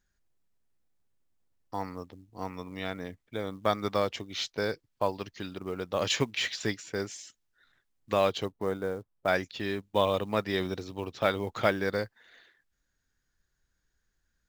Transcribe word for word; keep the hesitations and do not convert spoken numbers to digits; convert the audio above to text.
Anladım, anladım. Yani bilemedim. Ben de daha çok işte paldır küldür böyle daha çok yüksek ses, daha çok böyle belki bağırma diyebiliriz brutal vokallere.